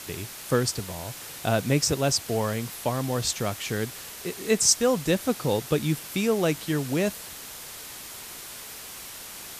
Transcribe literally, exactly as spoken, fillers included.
first of all. Uh, it makes it less boring, far more structured. It, it's still difficult, but you feel like you're with